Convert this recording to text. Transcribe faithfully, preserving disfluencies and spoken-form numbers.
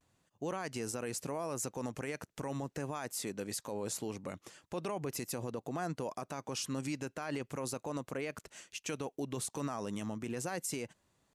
У Раді зареєстрували законопроєкт про мотивацію до військової служби. Подробиці цього документу, а також нові деталі про законопроєкт щодо удосконалення мобілізації